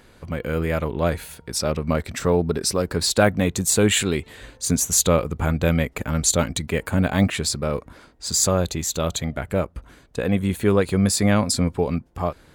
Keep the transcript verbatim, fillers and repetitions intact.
of my early adult life. It's out of my control, but it's like I've stagnated socially since the start of the pandemic, and I'm starting to get kind of anxious about society starting back up. Do any of you feel like you're missing out on some important part?